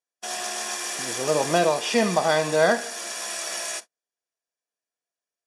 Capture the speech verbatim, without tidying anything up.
There's a little metal shim behind there.